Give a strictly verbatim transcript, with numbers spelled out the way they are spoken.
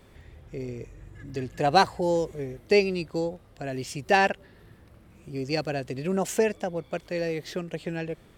eh, del trabajo eh, técnico para licitar y hoy día para tener una oferta por parte de la Dirección Regional